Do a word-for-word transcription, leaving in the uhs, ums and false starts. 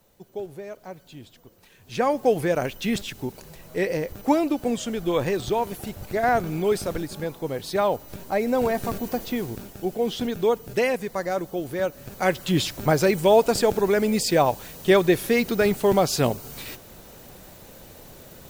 o cover artístico. Já o cover artístico, é, é, quando o consumidor resolve ficar no estabelecimento comercial, aí não é facultativo. O consumidor deve pagar o cover artístico, mas aí volta-se ao problema inicial, que é o defeito da informação.